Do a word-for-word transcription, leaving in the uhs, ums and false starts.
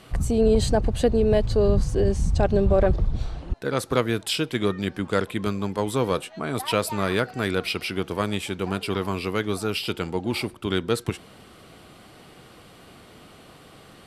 niż na poprzednim meczu z, z Czarnym Borem. Teraz prawie trzy tygodnie piłkarki będą pauzować, mając czas na jak najlepsze przygotowanie się do meczu rewanżowego ze Szczytem Boguszów, który bezpośrednio